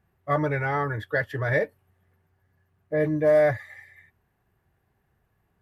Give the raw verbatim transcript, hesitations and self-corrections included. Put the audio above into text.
umming and ahhing and scratching my head. And uh,